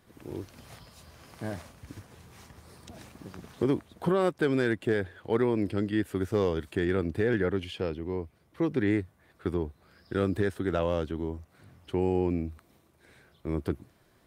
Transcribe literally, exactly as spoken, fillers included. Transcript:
네. 그래도 코로나 때문에 이렇게 어려운 경기 속에서 이렇게 이런 대회를 열어주셔가지고 프로들이 그래도 이런 대회 속에 나와가지고 좋은 어떤